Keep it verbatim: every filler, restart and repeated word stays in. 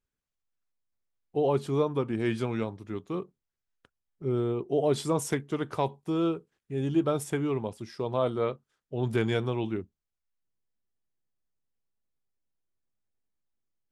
O açıdan da bir heyecan uyandırıyordu. Ee, O açıdan sektöre kattığı yeniliği ben seviyorum aslında. Şu an hala onu deneyenler oluyor.